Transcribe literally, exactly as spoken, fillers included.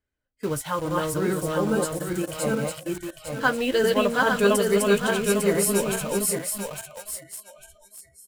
who was held on the roof for almost a decade. Hamida is one of hundreds of researchers in the resource.